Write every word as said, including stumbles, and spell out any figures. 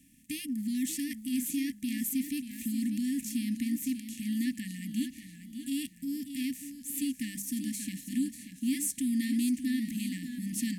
प्रत्येक वर्ष Asia Pacific floorball championship खेल्नका लागि ए ओ एफ सी का सदस्यहरू यस टुर्नामेन्टमा भेला हुन्छन्।